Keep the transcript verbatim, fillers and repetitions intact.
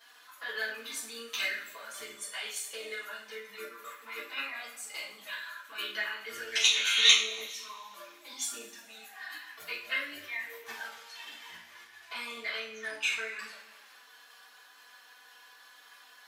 And I'm just being careful since I still live under the roof of my parents and my dad is already a senior, so I just need to be like very careful. And I'm not sure